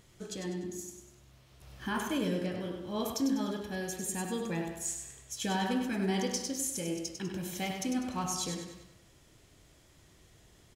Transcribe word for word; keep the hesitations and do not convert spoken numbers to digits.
Jones. Hatha Yoga will often hold a pose for several breaths, striving for a meditative state and perfecting a posture.